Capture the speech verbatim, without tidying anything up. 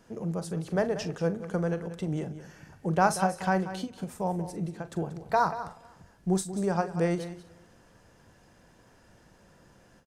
Und was wir nicht managen können, können wir nicht optimieren. Und da es halt keine Key-Performance-Indikatoren gab, mussten wir halt welche